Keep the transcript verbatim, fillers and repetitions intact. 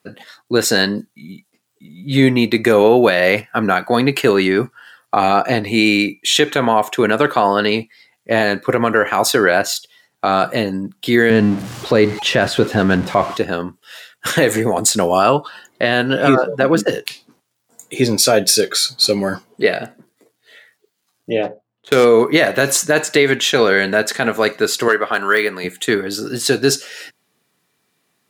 listen, you need to go away. I'm not going to kill you. Uh, and he shipped him off to another colony and put him under house arrest. Uh, and Giran played chess with him and talked to him every once in a while. And uh, that was it. He's inside six somewhere. Yeah. Yeah. So yeah, that's that's David Schiller, and that's kind of like the story behind Reagan Leaf too. Is so this